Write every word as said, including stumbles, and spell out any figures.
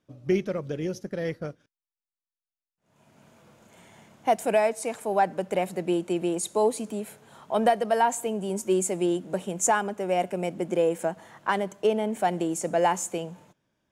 beter op de rails te krijgen. Het vooruitzicht voor wat betreft de B T W is positief, omdat de Belastingdienst deze week begint samen te werken met bedrijven aan het innen van deze belasting.